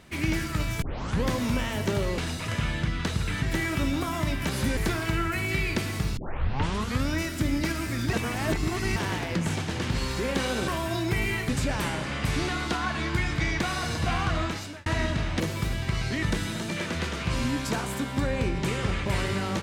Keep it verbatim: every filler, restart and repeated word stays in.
Just a break.